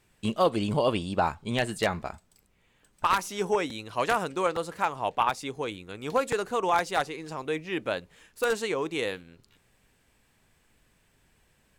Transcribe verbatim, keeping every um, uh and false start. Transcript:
赢二比零或二比一吧，应该是这样吧。巴西会赢，好像很多人都是看好巴西会赢的。你会觉得克罗埃西亚其实这场对日本算是有点